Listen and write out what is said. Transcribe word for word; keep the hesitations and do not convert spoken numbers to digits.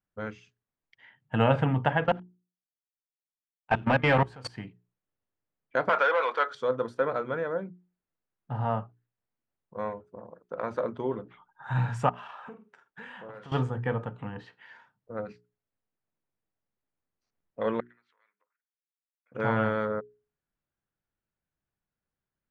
ماشي. الولايات المتحدة، ألمانيا، روسيا، الصين. مش عارف، أنا تقريبا قلت لك السؤال ده، بس تقريبا ألمانيا باين. أها. اه ف- أنا سألته لك. صح. اختبر ماشي. ذاكرتك، ماشي. ماشي. أقول لك. تمام. آه